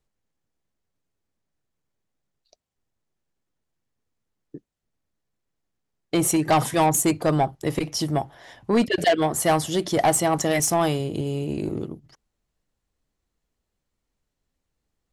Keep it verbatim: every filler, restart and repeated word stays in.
Et c'est qu'influencé comment? Effectivement. Oui, totalement. C'est un sujet qui est assez intéressant et, et